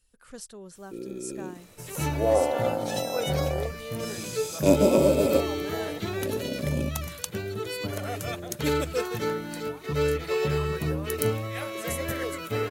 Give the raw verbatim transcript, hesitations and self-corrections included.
A crystal was left in the sky.